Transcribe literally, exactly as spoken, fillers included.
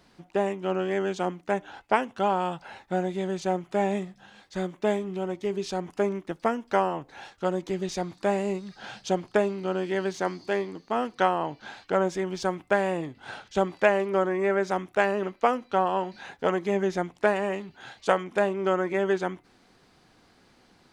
Something, gonna give you something. Thank God, gonna give you something. Something, gonna give you something to funk on. Gonna give you something. Something, gonna give you something to funk on. Gonna give you something. Something, gonna give you something to funk on. Gonna give you something. Something, gonna give you something.